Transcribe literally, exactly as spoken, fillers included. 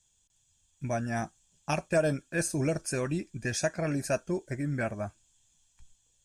Baina, artearen ez ulertze hori desakralizatu egin behar da.